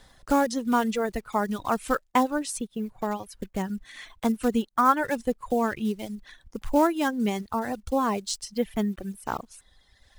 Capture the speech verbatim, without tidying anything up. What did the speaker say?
Guards of Monjour the Cardinal are forever seeking quarrels with them, and for the honor of the corps even, the poor young men are obliged to defend themselves.